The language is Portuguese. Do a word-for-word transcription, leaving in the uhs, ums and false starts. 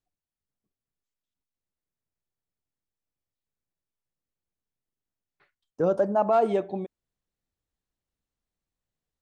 Tenho vontade de ir na Bahia comer.